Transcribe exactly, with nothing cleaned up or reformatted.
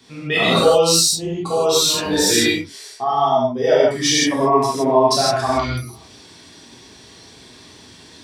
Mini cause, mini cause, mini Um, but yeah, I appreciate you coming on for the long time coming.